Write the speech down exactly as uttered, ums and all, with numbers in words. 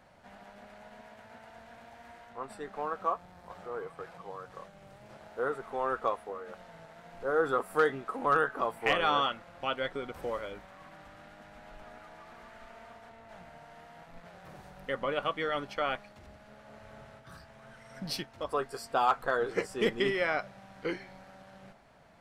Want to see a corner cup? I'll show you a freaking corner cup. There's a corner cup for you. There's a freaking corner cup for you. Head on. Apply directly to the forehead. Here, buddy, I'll help you around the track. It's like the stock cars in Sydney. Yeah.